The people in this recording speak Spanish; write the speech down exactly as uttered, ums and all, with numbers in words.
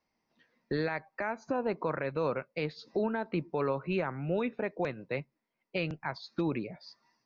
La casa de corredor es una tipología muy frecuente en Asturias.